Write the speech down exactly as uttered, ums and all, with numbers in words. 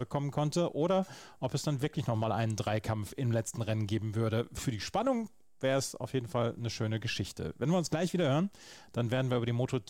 kommen konnte oder ob es dann wirklich nochmal einen Dreikampf im letzten Rennen geben würde. Für die Spannung wäre es auf jeden Fall eine schöne Geschichte. Wenn wir uns gleich wieder hören, dann werden wir über die Moto